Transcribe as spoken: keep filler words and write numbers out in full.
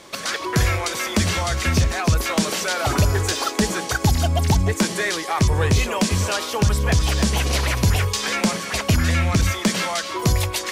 It's a daily operation. You know me, son, show respect.